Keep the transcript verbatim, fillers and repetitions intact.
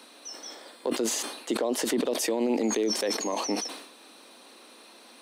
oder die ganzen Vibrationen im Bild wegmachen.